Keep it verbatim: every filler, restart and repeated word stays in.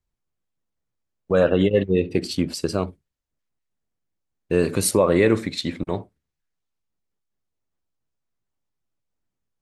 Ouais, réel et fictif, c'est ça. Euh, que ce soit réel ou fictif, non?